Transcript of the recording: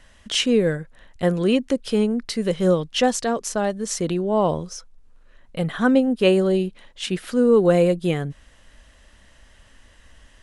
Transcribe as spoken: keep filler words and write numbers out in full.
cheer, and lead the king to the hill just outside the city walls. And humming gaily, she flew away again.